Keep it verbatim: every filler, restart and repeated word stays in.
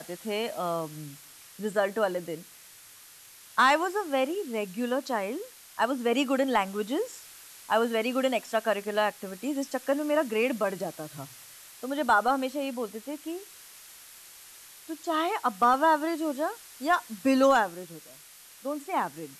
आते थे रिजल्ट वाले दिन. I was a very regular child. I was very good in languages. I was very good in extracurricular activities. इस चक्कर में मेरा ग्रेड बढ़ जाता था. तो मुझे बाबा हमेशा ये बोलते थे कि तू चाहे अबव एवरेज हो जा या बिलो एवरेज हो जाए, डोंट से एवरेज.